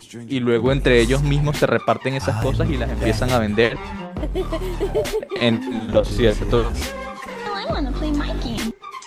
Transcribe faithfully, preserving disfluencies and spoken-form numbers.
y luego entre ellos mismos se reparten esas cosas y las empiezan a vender en los ciertos